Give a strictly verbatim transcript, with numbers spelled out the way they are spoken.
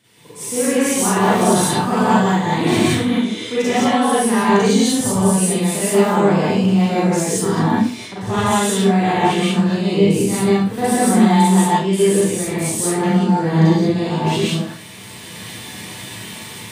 Serious wireless which tells us how Indigenous policy makes accelerating and time applies to remote Aboriginal communities. Now, Professor Moran has had years of experience working around in the Aboriginal